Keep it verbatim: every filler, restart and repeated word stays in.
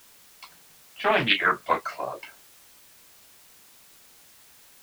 Join your book club.